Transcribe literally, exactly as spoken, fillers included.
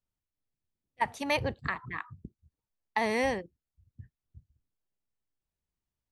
แบบที่ไม่อึดอัดอ่ะเออ